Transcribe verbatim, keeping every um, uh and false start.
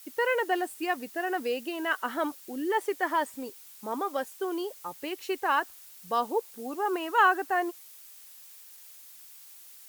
वितरणदलस्य वितरणवेगेन अहम् उल्लसितः अस्मि। मम वस्तूनि अपेक्षितात् बहु पूर्वमेव आगतानि।